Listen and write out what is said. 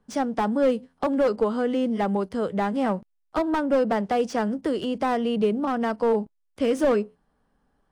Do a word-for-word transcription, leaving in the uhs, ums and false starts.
chín trăm tám mươi, ông nội của Herlin là một thợ đá nghèo. Ông mang đôi bàn tay trắng từ Italy đến Monaco. Thế rồi,